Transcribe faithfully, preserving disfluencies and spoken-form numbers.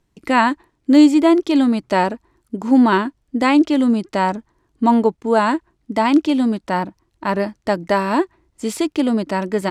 का नैजिदाइन किल'मिटार, घुमआ दाइन किल'मिटार, मंगपुआ दाइन किल'मिटार आरो तकदाहआ जिसे किल'मिटार गोजान।